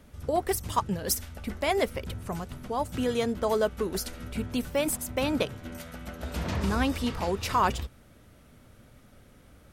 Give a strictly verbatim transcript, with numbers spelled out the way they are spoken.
AUKUS partners to benefit from a twelve billion dollars boost to defense spending. Nine people charged